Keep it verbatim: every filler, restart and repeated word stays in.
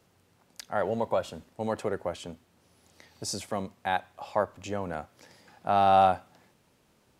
All right, one more question. One more Twitter question. This is from at Harp Jonah. Uh,